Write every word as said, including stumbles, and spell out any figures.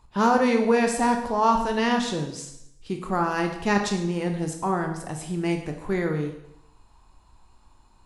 "How do you wear sackcloth and ashes?" he cried, catching me in his arms as he made the query.